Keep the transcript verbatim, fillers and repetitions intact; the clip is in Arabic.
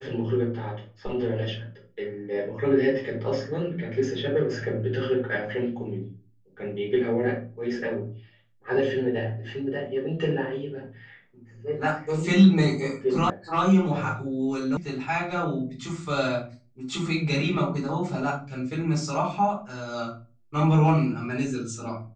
المخرجة بتاعته ساندرا نشأت. المخرجة ديت كانت أصلا كانت لسه شابة، بس كانت بتخرج أفلام كوميدي، وكان بيجي لها ورق كويس قوي. ما عدا الفيلم ده، الفيلم ده يا بنت اللعيبة، انت ازاي لا بتخلي فيلم كرا- تلزق. كرايم وح... واللي هو الحاجة وبتشوف آه، بتشوف ايه الجريمة وكده اهو. فلا كان فيلم الصراحة نمبر واحد اما نزل الصراحة.